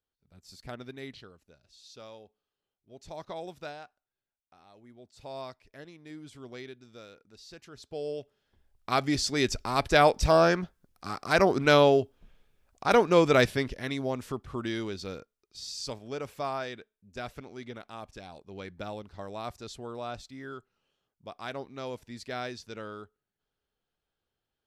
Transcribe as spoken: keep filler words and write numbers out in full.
That's just kind of the nature of this. So we'll talk all of that. Uh, we will talk any news related to the, the Citrus Bowl. Obviously, it's opt-out time. I, I don't know. I don't know that I think anyone for Purdue is a solidified, definitely going to opt out the way Bell and Karlaftis were last year. But I don't know if these guys that are